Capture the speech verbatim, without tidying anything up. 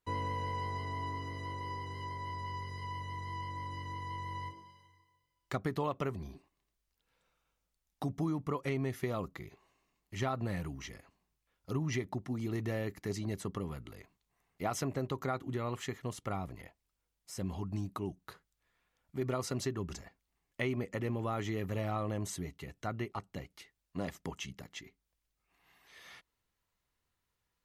Kapitola první. Kupuju pro Amy fialky. Žádné růže. Růže kupují lidé, kteří něco provedli. Já jsem tentokrát udělal všechno správně. Jsem hodný kluk. Vybral jsem si dobře. Amy Edemová žije v reálném světě, tady a teď, ne v počítači.